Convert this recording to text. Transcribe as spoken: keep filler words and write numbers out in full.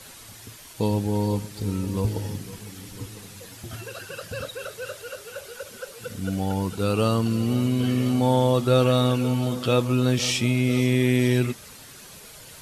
بابابدالله مادرم مادرم قبل شیر